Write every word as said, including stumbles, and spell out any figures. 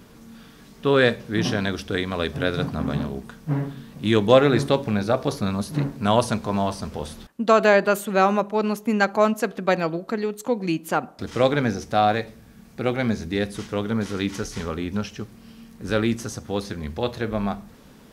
To je više nego što je imala i predratna Banja Luka. I oborili stopu nezaposlenosti na osam zarez osam posto. Dodaje da su veoma ponosni na koncept Banja Luka ljudskog lica. Programe za stare, programe za djecu, programe za lica s invalidnošću, za lica sa posebnim potrebama,